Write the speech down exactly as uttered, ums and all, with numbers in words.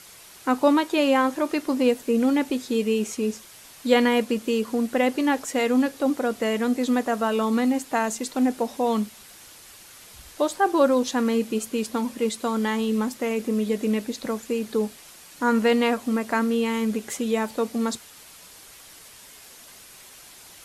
Ακόμα και οι άνθρωποι που διευθύνουν επιχειρήσεις, για να επιτύχουν πρέπει να ξέρουν εκ των προτέρων τις μεταβαλλόμενες τάσεις των εποχών. Πώς θα μπορούσαμε οι πιστοί στον Χριστό να είμαστε έτοιμοι για την επιστροφή Του, αν δεν έχουμε καμία ένδειξη για αυτό που μας